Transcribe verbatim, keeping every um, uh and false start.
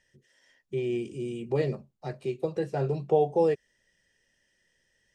Y, y bueno, aquí contestando un poco de